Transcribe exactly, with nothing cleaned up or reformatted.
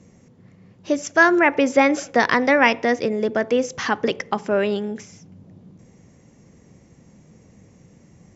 His firm represents the underwriters in Liberty's public offerings.